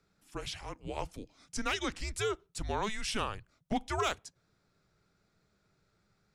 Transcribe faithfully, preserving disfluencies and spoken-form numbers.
Fresh hot waffle. Tonight, La Quinta, tomorrow you shine. Book direct.